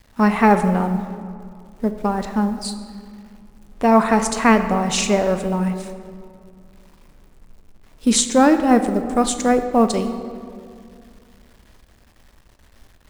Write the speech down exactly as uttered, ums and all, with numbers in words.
I have none, replied Hans. Thou hast had thy share of life. He strode over the prostrate body.